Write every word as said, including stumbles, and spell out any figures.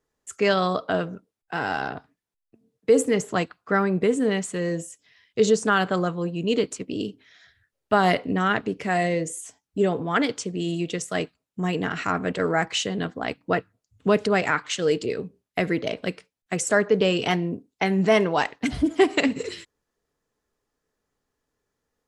skill of uh, business, like growing businesses, is just not at the level you need it to be. But not because you don't want it to be, you just like might not have a direction of like, what, what do I actually do every day? Like I start the day and, and then what?